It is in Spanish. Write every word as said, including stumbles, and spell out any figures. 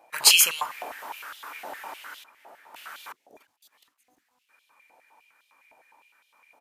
muchísimo.